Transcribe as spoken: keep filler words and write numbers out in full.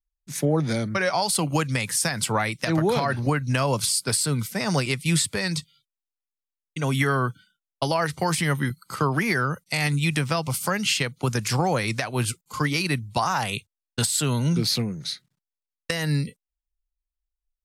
for them. But it also would make sense, right? That it Picard would. would know of the Soong family if you spend, you know, your a large portion of your career and you develop a friendship with a droid that was created by the Soong. The Soongs. Then